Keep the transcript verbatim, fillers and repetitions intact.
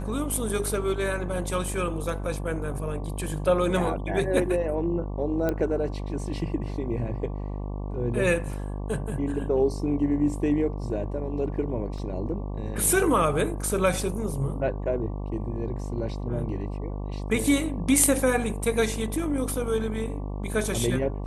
Takılıyor musunuz yoksa böyle yani ben çalışıyorum uzaklaş benden falan git çocuklarla oynama Ya ben gibi. öyle on, onlar kadar açıkçası şey değilim yani. Öyle Evet. ille de olsun gibi bir isteğim yoktu zaten. Onları kırmamak için aldım. Ee, Kısır mı abi? Kısırlaştırdınız mı? ta- tabii kedileri kısırlaştırman Evet. gerekiyor. İşte Peki bir seferlik tek aşı yetiyor mu yoksa böyle bir birkaç aşı? ameliyat